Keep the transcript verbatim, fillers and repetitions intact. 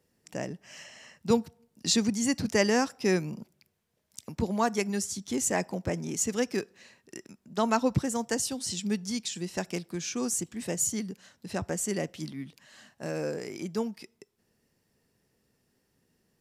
Donc, je vous disais tout à l'heure que pour moi, diagnostiquer, c'est accompagner. C'est vrai que dans ma représentation, si je me dis que je vais faire quelque chose, c'est plus facile de faire passer la pilule. Euh, et donc,